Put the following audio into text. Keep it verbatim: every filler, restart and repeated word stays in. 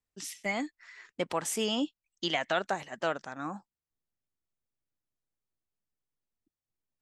dulce de por sí y la torta es la torta, ¿no?